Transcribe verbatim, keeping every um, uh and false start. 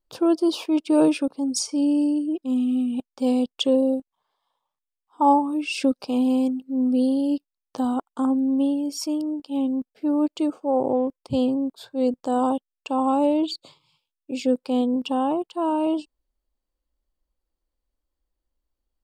Through this video you can see uh, that uh, how you can make the amazing and beautiful things with the tires. You can dye tires